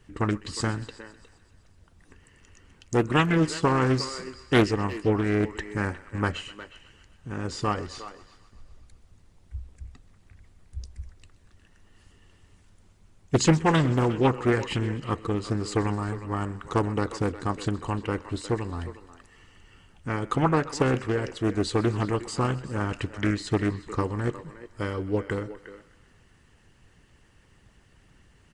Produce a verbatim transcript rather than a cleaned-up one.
twenty percent. The granule size is around forty-eight uh, mesh uh, size. It's important to know what reaction occurs in the soda lime when carbon dioxide comes in contact with soda lime. Uh, carbon dioxide reacts with the sodium hydroxide uh, to produce sodium carbonate, uh, water.